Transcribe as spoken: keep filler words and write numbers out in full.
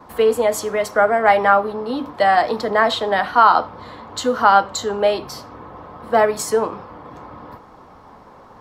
facing a serious problem right now. We need the international hub to help to meet very soon.